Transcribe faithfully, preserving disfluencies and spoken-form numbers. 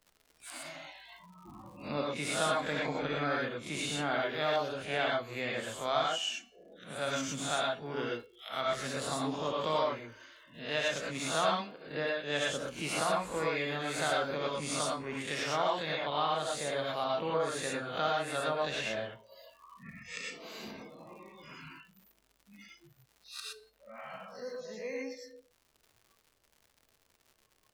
Notícia tem como primeiro noticiário Helder Tiago Vieira Soares. Vamos começar por a apresentação do relatório desta comissão. Desta petição foi analisada pela Comissão de Política Geral. Tem a palavra a senhora relatora, a senhora deputada Isabel Teixeira.